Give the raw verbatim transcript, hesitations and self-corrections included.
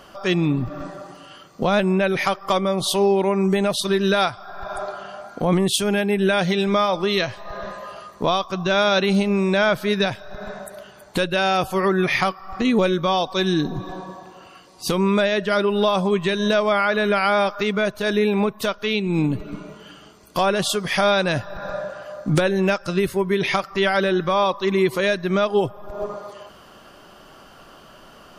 وأن الحق منصور بنصر الله ومن سنن الله الماضية وأقداره النافذة تدافع الحق والباطل، ثم يجعل الله جل وعلا العاقبة للمتقين. قال سبحانه: بل نقذف بالحق على الباطل فيدمغه